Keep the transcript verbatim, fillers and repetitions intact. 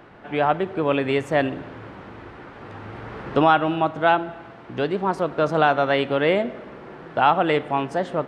প্রিয় হাবিবকে বলে দিয়েছেন, তোমার উম্মতরা যদি পাঁচ ওয়াক্ত সালাত আদায় করে তাহলে পঞ্চাশ ওয়াক্ত